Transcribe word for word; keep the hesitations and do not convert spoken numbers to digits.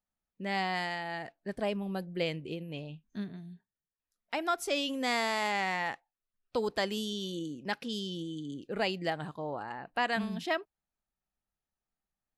na na-try mong mag-blend in eh. Mm-mm. I'm not saying na totally naki-ride lang ako ah. Parang, mm. syempre,